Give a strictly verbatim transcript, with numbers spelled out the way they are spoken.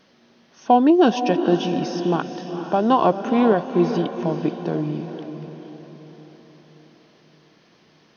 Forming a strategy is smart, but not a prerequisite for victory.